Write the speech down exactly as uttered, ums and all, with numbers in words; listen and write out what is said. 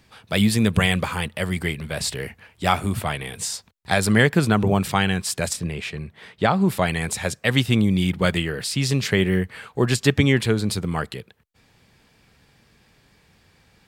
by using the brand behind every great investor, Yahoo Finance. As America's number one finance destination, Yahoo Finance has everything you need, whether you're a seasoned trader or just dipping your toes into the market.